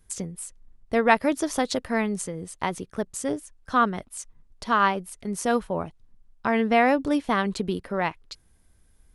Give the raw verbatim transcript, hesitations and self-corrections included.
instance, the records of such occurrences as eclipses, comets, tides, and so forth are invariably found to be correct.